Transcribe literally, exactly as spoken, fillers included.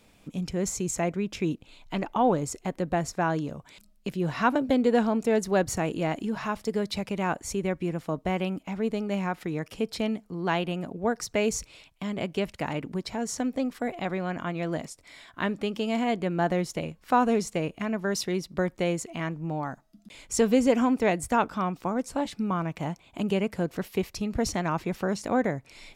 into a seaside retreat, and always at the best value. If you haven't been to the Home Threads website yet, you have to go check it out. See their beautiful bedding, everything they have for your kitchen, lighting, workspace, and a gift guide, which has something for everyone on your list. I'm thinking ahead to Mother's Day, Father's Day, anniversaries, birthdays, and more. So visit homethreads.com forward slash Monica and get a code for fifteen percent off your first order.